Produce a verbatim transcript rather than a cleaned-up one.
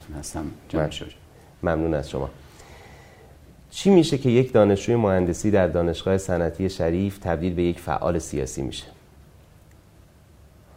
هستم جناب شجاع. ممنون از شما. چی میشه که یک دانشجوی مهندسی در دانشگاه صنعتی شریف تبدیل به یک فعال سیاسی میشه؟